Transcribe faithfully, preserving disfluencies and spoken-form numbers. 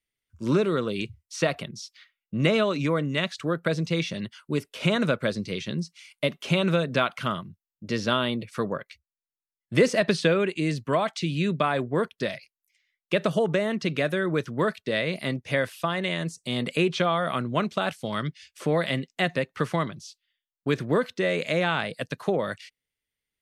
Literally seconds. Nail your next work presentation with Canva presentations at canva dot com, designed for work. This episode is brought to you by Workday. Get the whole band together with Workday and pair finance and H R on one platform for an epic performance. With Workday A I at the core,